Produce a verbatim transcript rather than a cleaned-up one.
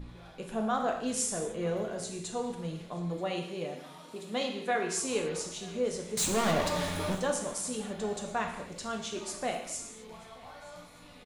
If her mother is so ill, as you told me on the way here, it may be very serious if she hears of this riot and does not see her daughter back at the time she expects.